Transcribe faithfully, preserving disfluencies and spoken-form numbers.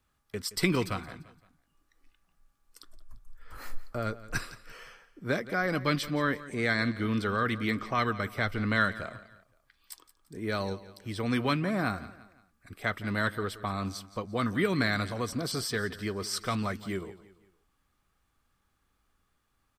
It's tingle time. Uh, that guy and a bunch more A I M goons are already being clobbered by Captain America. They yell, "He's only one man." And Captain America responds, "But one real man is all that's necessary to deal with scum like you."